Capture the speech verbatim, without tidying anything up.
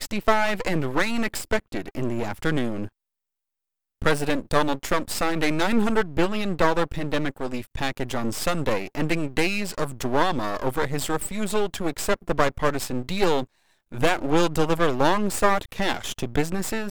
sixty-five and rain expected in the afternoon. President Donald Trump signed a nine hundred billion dollars pandemic relief package on Sunday, ending days of drama over his refusal to accept the bipartisan deal that will deliver long-sought cash to businesses